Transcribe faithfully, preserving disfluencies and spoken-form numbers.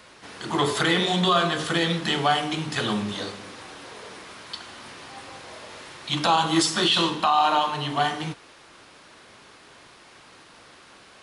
हिकिड़ो फ्रेम हूंदो आहे, हिन फ्रेम ते वाइंडिंग थियल हूंदी आहे। ही तव्हांजी स्पेशल तार आहे, हुनजी वाइंडिंग